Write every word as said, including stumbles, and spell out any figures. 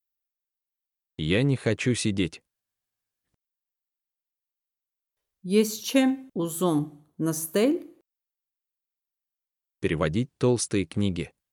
Я не хочу сидеть. Есть чем uzun настель? Переводить толстые книги.